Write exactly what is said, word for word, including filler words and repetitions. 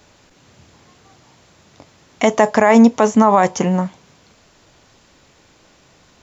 Это крайне познавательно.